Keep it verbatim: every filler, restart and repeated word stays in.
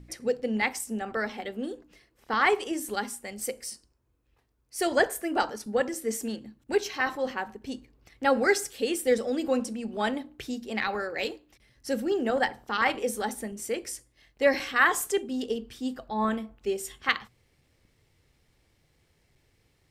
with the next number ahead of me, five is less than six. So let's think about this. What does this mean? Which half will have the peak? Now, worst case, there's only going to be one peak in our array. So if we know that five is less than six, there has to be a peak on this half.